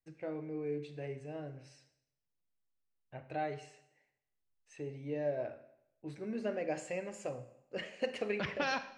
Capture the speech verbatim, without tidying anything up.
Para o meu eu de dez anos atrás, seria. Os números da Mega Sena são. Tô brincando.